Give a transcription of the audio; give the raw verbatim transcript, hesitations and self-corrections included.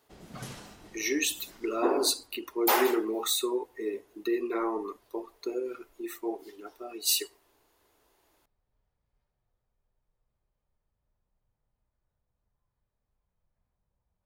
Just Blaze, qui produit le morceau, et Denaun Porter y font une apparition.